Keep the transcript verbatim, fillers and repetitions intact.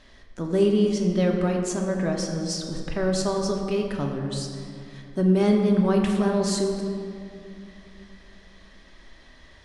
The ladies in their bright summer dresses with parasols of gay colors, the men in white flannel suits